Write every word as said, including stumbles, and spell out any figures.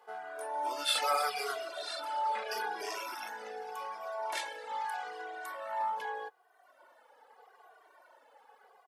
for the silence in me.